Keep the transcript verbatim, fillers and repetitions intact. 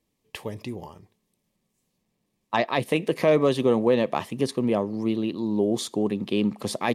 twenty-one. I, I think the Cowboys are going to win it, but I think it's going to be a really low-scoring game because I